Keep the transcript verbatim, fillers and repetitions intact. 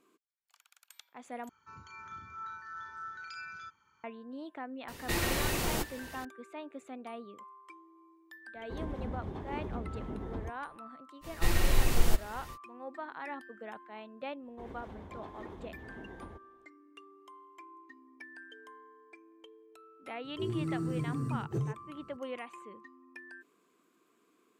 Assalamualaikum. Hari ini kami akan menerangkan tentang kesan-kesan daya. Daya menyebabkan objek bergerak, menghentikan objek bergerak, mengubah arah pergerakan dan mengubah bentuk objek. Daya ni kita tak boleh nampak, tapi kita boleh rasa.